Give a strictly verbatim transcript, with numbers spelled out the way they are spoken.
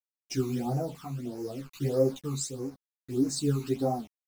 Giuliano Carminola, Piero Toso, Lucio Degani.